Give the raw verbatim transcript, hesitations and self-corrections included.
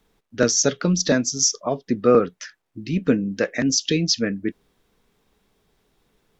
The circumstances of the birth deepened the estrangement between them.